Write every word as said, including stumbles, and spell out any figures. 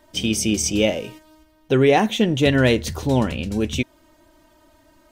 T C C A. The reaction generates chlorine, which you